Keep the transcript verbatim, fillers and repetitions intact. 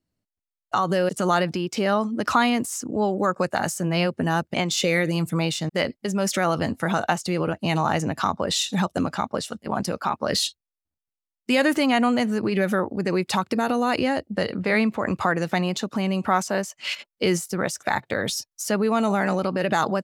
Although it's a lot of detail, the clients will work with us and they open up and share the information that is most relevant for us to be able to analyze and accomplish, or help them accomplish what they want to accomplish. The other thing I don't know that we've ever that we've talked about a lot yet, but a very important part of the financial planning process is the risk factors. So we want to learn a little bit about what